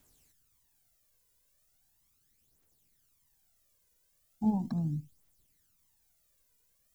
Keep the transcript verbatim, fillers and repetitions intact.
อืมอืม